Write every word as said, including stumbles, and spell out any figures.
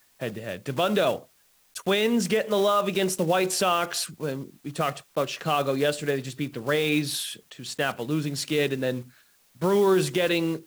head-to-head. Tabundo, Twins getting the love against the White Sox. When we talked about Chicago yesterday, they just beat the Rays to snap a losing skid, and then Brewers getting